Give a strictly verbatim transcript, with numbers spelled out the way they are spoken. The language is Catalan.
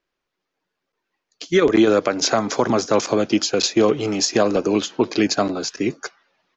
Qui hauria de pensar en formes d'alfabetització inicial d'adults utilitzant les TIC?